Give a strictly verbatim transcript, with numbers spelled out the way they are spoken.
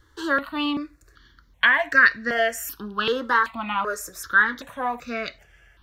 hair cream. I got this way back when I was subscribed to Curl Kit.